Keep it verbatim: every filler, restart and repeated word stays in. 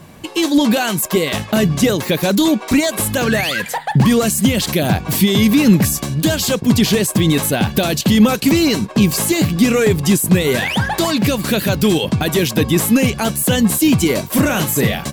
И в Луганске отдел Хохаду представляет Белоснежка, Феи Винкс, Даша-путешественница, Тачки Маквин и всех героев Диснея. Только в Хохаду. Одежда Дисней от Сан-Сити, Франция.